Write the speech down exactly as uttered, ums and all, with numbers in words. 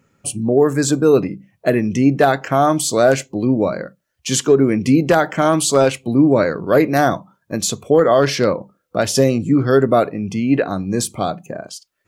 more visibility at Indeed.com slash Blue Wire. Just go to Indeed.com slash Blue Wire right now and support our show by saying you heard about Indeed on this podcast.